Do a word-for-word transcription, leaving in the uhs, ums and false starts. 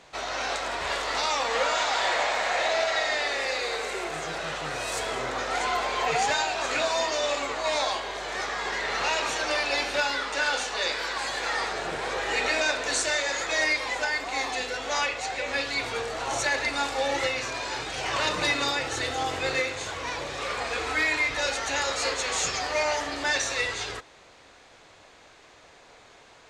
Such a strong message